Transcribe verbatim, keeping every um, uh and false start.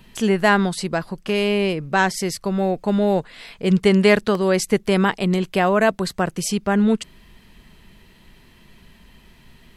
le damos y bajo qué bases, cómo, cómo entender todo este tema en el que ahora pues participan muchos.